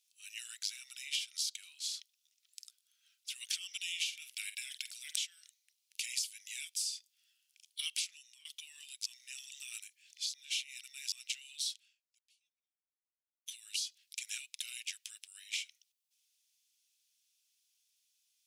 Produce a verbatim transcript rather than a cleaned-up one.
on your examination skills. Through a combination of didactic lecture, case vignettes, optional mock oral examination modules, the course can help guide your preparation.